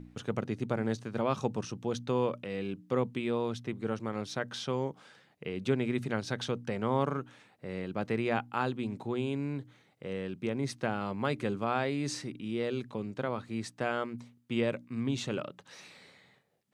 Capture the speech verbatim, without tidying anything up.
pues que participan en este trabajo. Por supuesto, el propio Steve Grossman al saxo, eh, Johnny Griffin al saxo tenor, eh, el batería Alvin Quinn, el pianista Michael Weiss y el contrabajista Pierre Michelot.